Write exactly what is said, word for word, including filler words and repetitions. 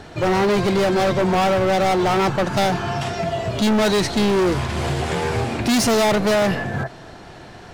बनाने के लिए हमारे को माल वगैरह लाना पड़ता है। कीमत इसकी तीस हज़ार रुपया है।